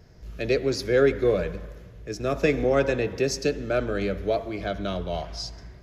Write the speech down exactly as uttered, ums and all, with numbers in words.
And it was very good is nothing more than a distant memory of what we have now lost.